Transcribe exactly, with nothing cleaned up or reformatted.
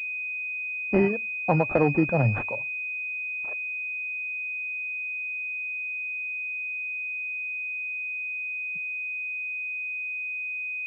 えー、あんまカラオケ行かないんですか？